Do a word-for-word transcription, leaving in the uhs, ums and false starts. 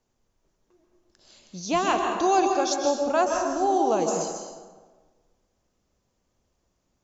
Я только что проснулась.